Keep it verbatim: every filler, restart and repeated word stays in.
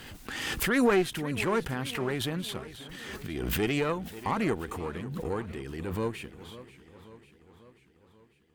Three ways to enjoy Pastor Ray's insights: via video, audio recording, or daily devotions.